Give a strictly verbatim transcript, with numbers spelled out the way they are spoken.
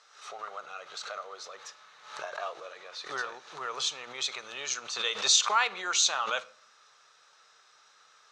for me and whatnot. I just kind of always liked that outlet, I guess you could we were, say. We were listening to music in the newsroom today. Describe your sound. I've